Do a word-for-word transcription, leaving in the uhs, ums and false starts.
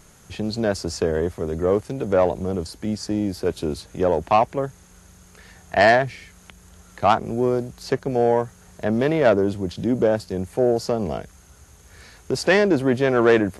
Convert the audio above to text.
necessary for the growth and development of species such as yellow poplar, ash, cottonwood, sycamore, and many others which do best in full sunlight. The stand is regenerated